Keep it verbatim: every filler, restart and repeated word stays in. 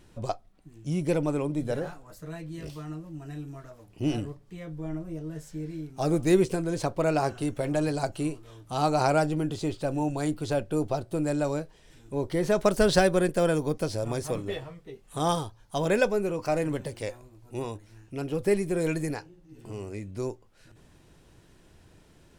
ಹಬ್ಬ ಈ ಗ್ರಾಮದಲ್ಲಿ ಹೊಂದಿದ್ದಾರೆ. ಹೊಸರಾಗಿ ಹಬ್ಬ ಅನ್ನೋದು ಮನೇಲಿ ಮಾಡೋದು, ರೊಟ್ಟಿ ಹಬ್ಬ ಅನ್ನೋದು ಎಲ್ಲ ಸೇರಿ ಅದು ದೇವಸ್ಥಾನದಲ್ಲಿ ಸಪ್ಪರಲ್ಲಿ ಹಾಕಿ ಪೆಂಡಲೆಲ್ಲ ಹಾಕಿ ಆಗ ಅರೇಂಜ್ಮೆಂಟ್ ಸಿಸ್ಟಮು ಮೈಕ್ ಸೆಟ್ಟು ಪರ್ತೊಂದೆಲ್ಲ ಓ ಕೇಶವ ಪ್ರಸಾದ್ ಸಾಹೇಬರು ಅಂತವ್ರು ಅದು ಗೊತ್ತಾ ಸರ್ ಮೈಸೂರಲ್ಲಿ? ಹಾಂ ಅವರೆಲ್ಲ ಬಂದರು ಕಾರೇನ ಬೆಟ್ಟಕ್ಕೆ. ಹ್ಞೂ ನನ್ನ ಜೊತೇಲಿದ್ದರು ಎರಡು ದಿನ ಹ್ಞೂ ಇದ್ದು